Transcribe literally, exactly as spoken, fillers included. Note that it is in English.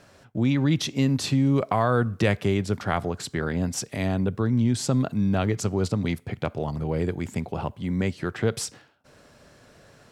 We reach into our decades of travel experience and bring you some nuggets of wisdom we've picked up along the way that we think will help you make your trips